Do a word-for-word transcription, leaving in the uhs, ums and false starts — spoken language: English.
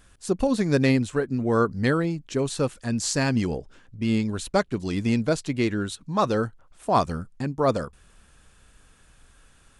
Supposing the names written were Mary, Joseph, and Samuel, being respectively the investigator's mother, father, and brother.